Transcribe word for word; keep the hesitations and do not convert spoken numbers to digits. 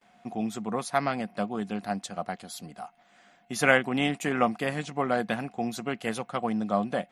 공습으로 사망했다고 이들 단체가 밝혔습니다. 이스라엘군이 일주일 넘게 헤즈볼라에 대한 공습을 계속하고 있는 가운데